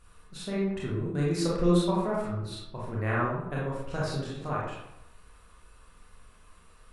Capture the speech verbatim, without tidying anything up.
The same too may be supposed of reverence, of renown, and of pleasant delight.